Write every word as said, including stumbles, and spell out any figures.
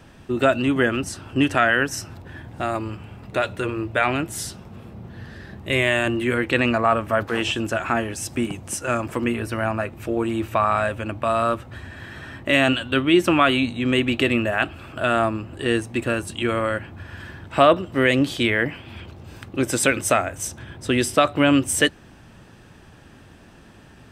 We got new rims, new tires, um, got them balanced, and you're getting a lot of vibrations at higher speeds. Um, for me, it was around like forty-five and above. And the reason why you, you may be getting that um, is because your hub ring here is a certain size. So your stock rim sit